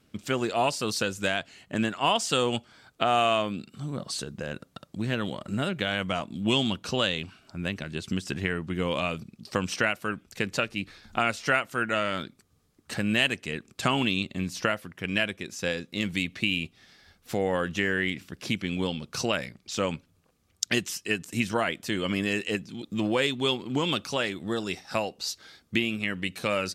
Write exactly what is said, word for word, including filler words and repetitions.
Philly also says that. And then also, um, who else said that? We had a, another guy about Will McClay. I think I just missed it. Here we go. Uh, from Stratford, Kentucky. Uh, Stratford, uh, Connecticut. Tony in Stratford, Connecticut says M V P for Jerry for keeping Will McClay. So it's it's he's right too. I mean, it, it's the way Will Will McClay really helps being here because